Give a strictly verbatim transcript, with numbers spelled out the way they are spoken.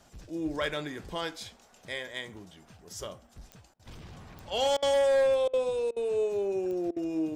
Ooh, right under your punch and angled you. What's up? Oh!